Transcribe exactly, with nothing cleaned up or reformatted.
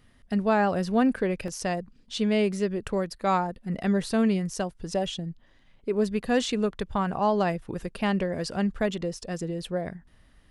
And while, as one critic has said, she may exhibit towards God an Emersonian self-possession, it was because she looked upon all life with a candor as unprejudiced as it is rare.